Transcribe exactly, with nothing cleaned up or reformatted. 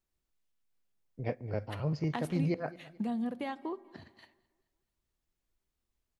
nggak nggak tahu sih tapi Asli, dia nggak ngerti aku.